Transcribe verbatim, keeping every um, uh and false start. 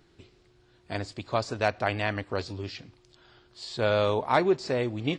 And it's because of that dynamic resolution. So I would say we need